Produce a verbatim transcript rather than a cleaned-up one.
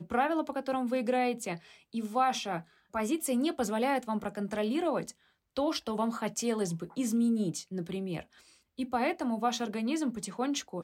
правила, по которым вы играете, и ваша позиция не позволяет вам проконтролировать то, что вам хотелось бы изменить, например. И поэтому ваш организм потихонечку